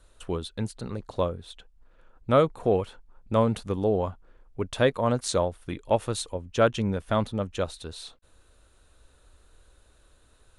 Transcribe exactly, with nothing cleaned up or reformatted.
was instantly closed. No court, known to the law, would take on itself the office of judging the fountain of justice.